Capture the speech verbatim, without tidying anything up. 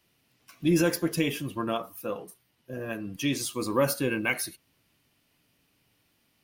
These expectations were not fulfilled, and Jesus was arrested and executed.